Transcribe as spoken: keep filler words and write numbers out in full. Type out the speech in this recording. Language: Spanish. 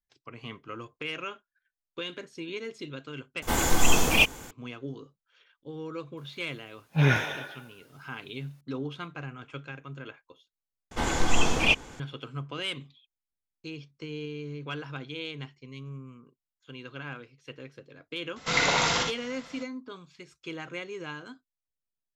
Por ejemplo, los perros pueden percibir el silbato de los peces, es muy agudo. O los murciélagos tienen un ultrasonido, ajá, y ellos lo usan para no chocar contra las cosas. Nosotros no podemos. Este, igual las ballenas tienen sonidos graves, etcétera, etcétera. Pero quiere decir entonces que la realidad